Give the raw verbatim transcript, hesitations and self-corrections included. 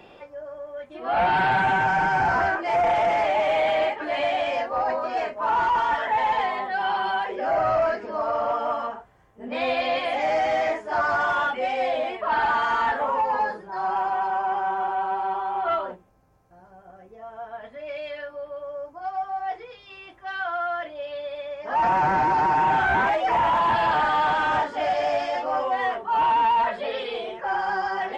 А я живу в Божій корі.